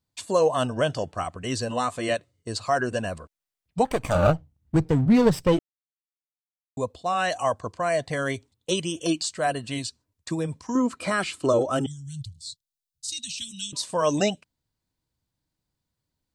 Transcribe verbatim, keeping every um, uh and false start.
flow on rental properties in Lafayette is harder than ever. Book a tour with the real estate to apply our proprietary eighty-eight strategies to improve cash flow on your rentals. See the show notes for a link